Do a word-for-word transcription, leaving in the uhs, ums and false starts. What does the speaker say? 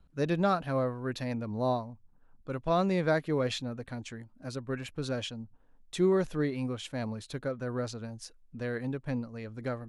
They did not, however, retain them long, but upon the evacuation of the country as a British possession, two or three English families took up their residence there independently of the government.